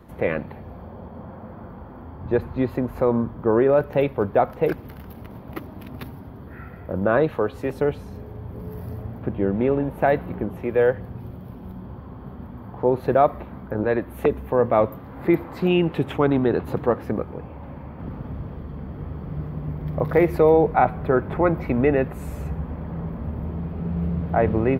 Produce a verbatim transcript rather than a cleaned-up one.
stand. Just using some Gorilla Tape or duct tape, a knife or scissors, put your meal inside. You can see there, close it up and let it sit for about fifteen to twenty minutes approximately. Okay, so after twenty minutes, I believe